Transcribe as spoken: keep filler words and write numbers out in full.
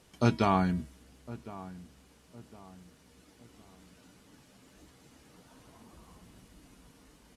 A dime. A dime. A dime.